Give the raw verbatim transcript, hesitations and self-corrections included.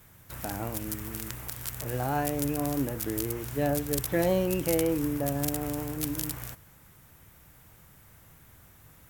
Found lying on the bridge as the train came down.